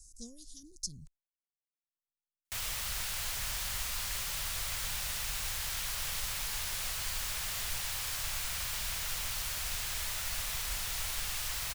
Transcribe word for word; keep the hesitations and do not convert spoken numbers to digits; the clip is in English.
Laurie Hamilton.